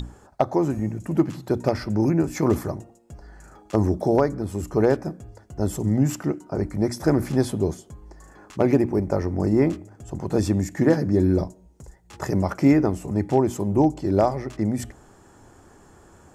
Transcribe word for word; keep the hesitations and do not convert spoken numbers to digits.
à cause d'une toute petite tache brune sur le flanc. Un veau correct dans son squelette, dans son muscle, avec une extrême finesse d'os. Malgré des pointages moyens, son potentiel musculaire est bien là, très marqué dans son épaule et son dos qui est large et musclé.